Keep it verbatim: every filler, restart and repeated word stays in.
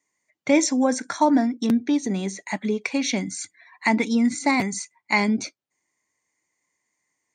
This was common in business applications and in science and